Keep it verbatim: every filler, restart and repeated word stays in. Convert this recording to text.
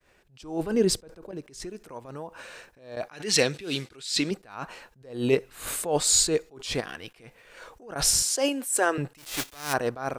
giovani rispetto a quelli che si ritrovano eh, ad esempio in prossimità delle fosse oceaniche. Ora, senza anticipare barra